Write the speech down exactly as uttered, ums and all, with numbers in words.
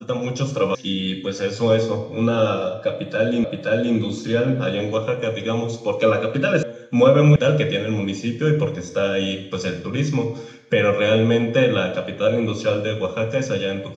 muchos trabajos y pues eso, eso, una capital, capital industrial allá en Oaxaca, digamos, porque la capital es, mueve muy tal que tiene el municipio y porque está ahí pues el turismo, pero realmente la capital industrial de Oaxaca es allá en Tuxtla.